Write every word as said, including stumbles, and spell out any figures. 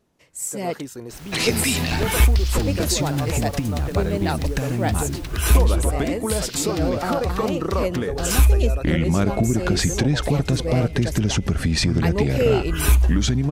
Argentina, Fundación Argentina para el Bienestar Animal. Todas las películas son mejores con Rocklet. El mar cubre casi tres cuartas partes de la superficie de la Tierra. Los animales